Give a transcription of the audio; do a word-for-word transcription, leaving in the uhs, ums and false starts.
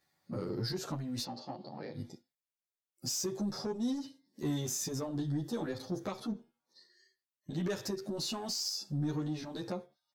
euh, jusqu'en mille huit cent trente en réalité. Ces compromis et ces ambiguïtés, on les retrouve partout. Liberté de conscience, mais religion d'État.